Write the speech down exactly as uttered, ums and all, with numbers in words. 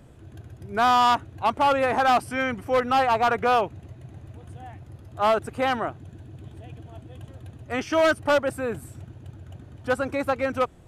Nah, I'm probably gonna head out soon. Before tonight, I gotta go. What's that? Uh, it's a camera. You taking my picture? Insurance purposes. Just in case I get into a